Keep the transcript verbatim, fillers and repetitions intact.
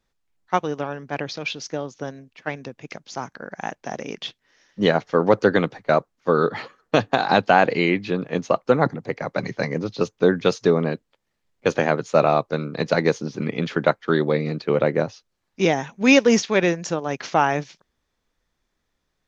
probably learn better social skills than trying to pick up soccer at that age. Yeah, for what they're going to pick up for at that age and, and stuff, they're not going to pick up anything. It's just they're just doing it because they have it set up, and it's I guess it's an introductory way into it, I guess. Yeah, we at least went into like five